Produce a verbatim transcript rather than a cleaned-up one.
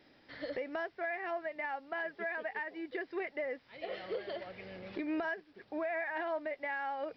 They must wear a helmet now. Must wear a helmet, as you just witnessed. I didn't know I was walking in. You must wear a helmet now.